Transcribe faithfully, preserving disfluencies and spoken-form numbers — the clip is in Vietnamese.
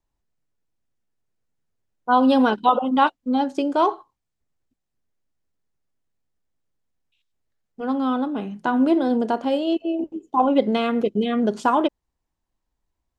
Không, nhưng mà coi bên đó nó tiếng gốc, nó ngon lắm mày, tao không biết nữa, mà tao thấy so với Việt Nam Việt Nam được sáu điểm.